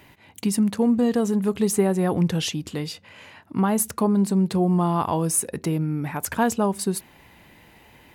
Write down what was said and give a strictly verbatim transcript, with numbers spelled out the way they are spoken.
Die Symptombilder sind wirklich sehr, sehr unterschiedlich. Meist kommen Symptome aus dem Herz-Kreislauf-System.